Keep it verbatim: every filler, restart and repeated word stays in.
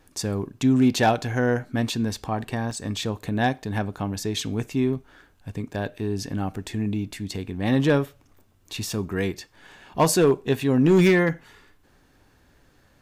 So do reach out to her, mention this podcast, and she'll connect and have a conversation with you. I think that is an opportunity to take advantage of. She's so great. Also, if you're new here,